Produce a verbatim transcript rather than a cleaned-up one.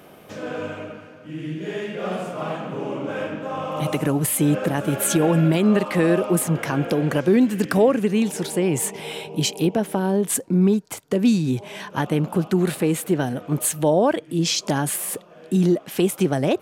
Eine grosse Tradition, Männerchor aus dem Kanton Graubünden. Der Chor Viril-sur-Sees ist ebenfalls mit dabei an dem Kulturfestival. Und zwar ist das Il Festivalet.